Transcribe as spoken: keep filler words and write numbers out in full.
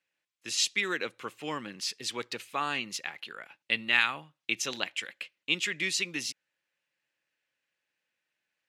The spirit of performance is what defines Acura, and now it's electric. Introducing the Z-